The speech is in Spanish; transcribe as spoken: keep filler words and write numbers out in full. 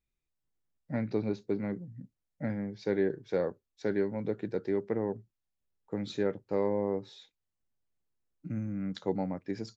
Entonces, pues me, eh, sería, o sea, sería un mundo equitativo, pero con ciertos mm, como matices